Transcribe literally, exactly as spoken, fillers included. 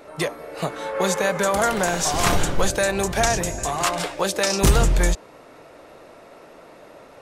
Yeah, huh. What's that Bell Hermes? Uh-huh. What's that new Patty? Uh-huh. What's that new little bitch?